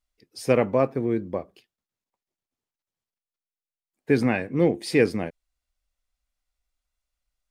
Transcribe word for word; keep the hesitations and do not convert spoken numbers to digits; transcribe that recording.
зарабатывают бабки. Ты знаешь, ну, все знают.